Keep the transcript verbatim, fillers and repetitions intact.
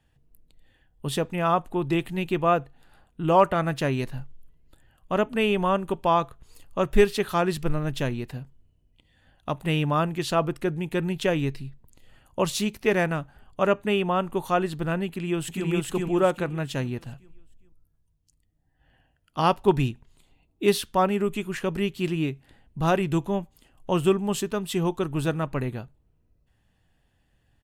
اسے اپنے آپ کو دیکھنے کے بعد لوٹ آنا چاہیے تھا اور اپنے ایمان کو پاک اور پھر سے خالص بنانا چاہیے تھا. اپنے ایمان کی ثابت قدمی کرنی چاہیے تھی اور سیکھتے رہنا اور اپنے ایمان کو خالص بنانے کے لیے اس کی امید کو پورا کرنا چاہیے تھا. آپ کو بھی اس پانی روکی خوشخبری کے لیے بھاری دکھوں اور ظلم و ستم سے ہو کر گزرنا پڑے گا.